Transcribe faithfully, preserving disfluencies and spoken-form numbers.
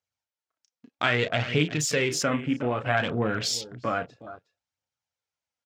I I hate to say some people have had it worse, but